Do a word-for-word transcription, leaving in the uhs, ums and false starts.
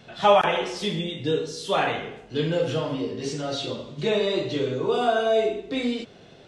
Hawaii suivi de soirée. Le neuf janvier, destination Guédiawaye.